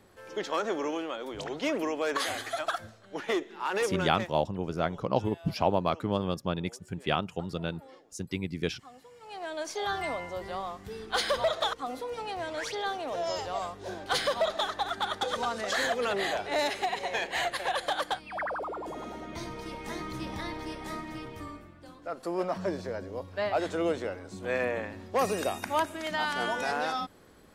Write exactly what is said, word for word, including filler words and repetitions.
저한테 물어보지 말고 여기 물어봐야 되지 않을까요? zehn Jahren brauchen, wo wir sagen können, auch schauen wir mal, kümmern wir uns mal in den nächsten fünf Jahren drum, sondern es sind Dinge, die wir schon. 신랑이 먼저죠. 방송용이면은 신랑이 먼저죠. 좋아하네. 충분합니다. 딱 두 분 나와주셔가지고 네. 아주 즐거운 시간이었습니다. 네. 고맙습니다. 고맙습니다. 안녕.